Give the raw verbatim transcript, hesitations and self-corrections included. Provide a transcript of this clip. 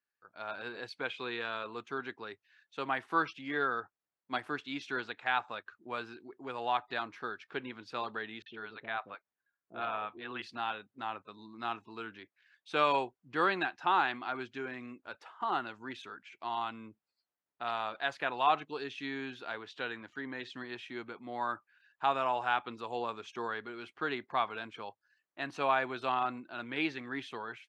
uh, e especially, uh, liturgically. So my first year my first Easter as a Catholic was w with a lockdown church. Couldn't even celebrate Easter as a Catholic, uh, Wow. at least not at not at the l not at the liturgy. So, during that time, I was doing a ton of research on, uh, eschatological issues. I was studying the Freemasonry issue a bit more. How that all happens, a whole other story, but it was pretty providential. And so I was on an amazing resource